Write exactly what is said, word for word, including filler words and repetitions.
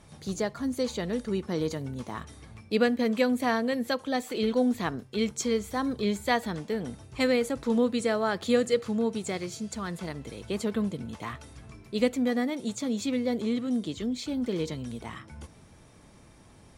비자 컨세션을 도입할 예정입니다. 이번 변경 사항은 서클라스 일공삼, 일칠삼, 일사삼 등 해외에서 부모 비자와 기여제 부모 비자를 신청한 사람들에게 적용됩니다. 이 같은 변화는 이천이십일 년 일 분기 중 시행될 예정입니다.